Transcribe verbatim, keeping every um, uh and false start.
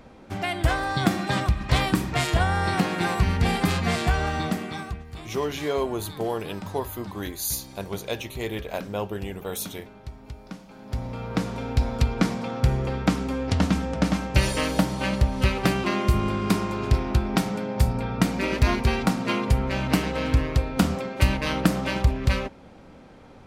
Giorgio was born in Corfu, Greece, and was educated at Melbourne University.